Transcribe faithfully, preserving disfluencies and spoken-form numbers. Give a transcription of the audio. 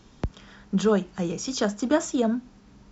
джой а я сейчас тебя съем